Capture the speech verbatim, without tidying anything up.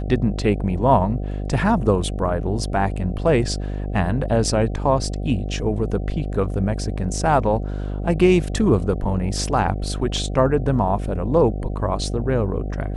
Didn't take me long to have those bridles back in place, and as I tossed each over the peak of the Mexican saddle, I gave two of the ponies slaps which started them off at a lope across the railroad tracks.